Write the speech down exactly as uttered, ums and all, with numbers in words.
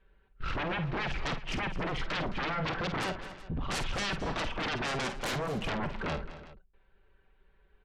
সমুদ্রে স্বচ্ছ পরিষ্কার জল দেখাটা ভাষায় প্রকাশ করা যায় না, এমন চমৎকার।